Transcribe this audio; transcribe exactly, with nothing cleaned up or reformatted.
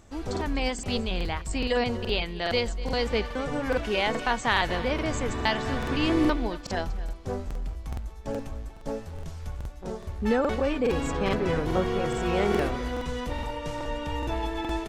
Escúchame, Spinella, si lo entiendo. Después de todo lo que has pasado, debes estar sufriendo mucho. No puedes cambiar lo que siento.